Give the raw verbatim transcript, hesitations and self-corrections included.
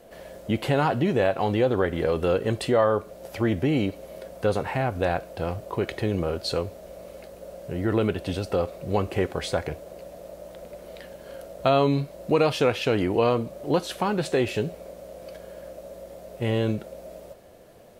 You cannot do that on the other radio. The M T R three B doesn't have that uh, quick tune mode, so you're limited to just the one K per second. Um, what else should I show you? Um, let's find a station, and